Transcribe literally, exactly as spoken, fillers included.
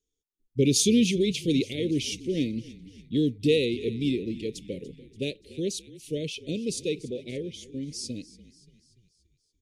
But as soon as you reach for the Irish Spring, your day immediately gets better. That crisp, fresh, unmistakable Irish Spring scent.